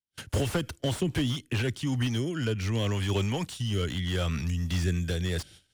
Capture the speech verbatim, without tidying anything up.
Prophète en son pays, Jackie Oubino, l'adjoint à l'environnement qui, euh, il y a une dizaine d'années,